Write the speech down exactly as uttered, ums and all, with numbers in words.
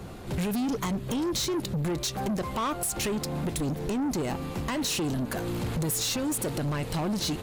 reveal an ancient bridge in the Palk Strait between India and Sri Lanka. This shows that the mythology